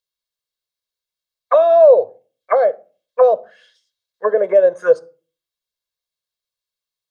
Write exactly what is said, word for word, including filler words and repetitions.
Oh, all right. Well, we're going to get into this